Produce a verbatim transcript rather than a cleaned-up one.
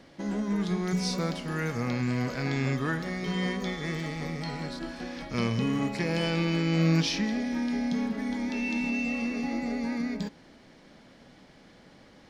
With such rhythm and grace, who can she